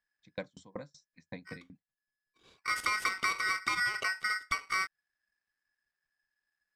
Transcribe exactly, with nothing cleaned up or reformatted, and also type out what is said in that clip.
checar sus obras, está increíble.